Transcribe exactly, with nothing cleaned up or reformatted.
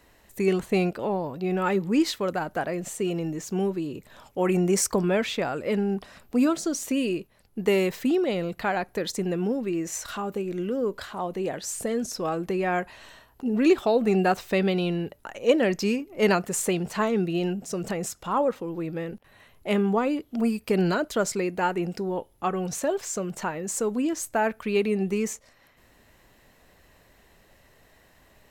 still think, oh, you know, I wish for that that I've seen in this movie or in this commercial. And we also see the female characters in the movies, how they look, how they are sensual. They are really holding that feminine energy and at the same time being sometimes powerful women. And why we cannot translate that into our own selves sometimes. So we start creating this